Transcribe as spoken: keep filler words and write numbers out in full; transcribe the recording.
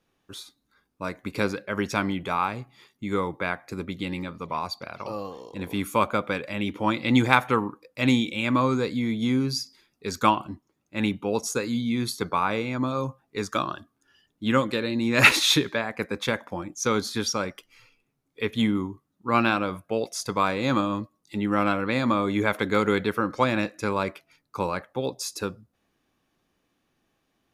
Like, because every time you die, you go back to the beginning of the boss battle. Oh. And if you fuck up at any point, and you have to, any ammo that you use is gone. Any bolts that you use to buy ammo is gone. You don't get any of that shit back at the checkpoint. So it's just like, if you run out of bolts to buy ammo and you run out of ammo, you have to go to a different planet to like collect bolts to